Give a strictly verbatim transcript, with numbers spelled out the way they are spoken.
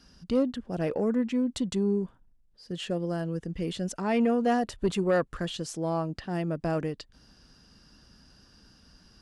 Did what I ordered you to do, said Chauvelin with impatience. I know that, but you were a precious long time about it.